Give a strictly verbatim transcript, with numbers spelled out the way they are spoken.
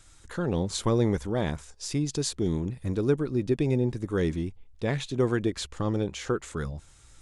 Colonel, swelling with wrath, seized a spoon and, deliberately dipping it into the gravy, dashed it over Dick's prominent shirt frill.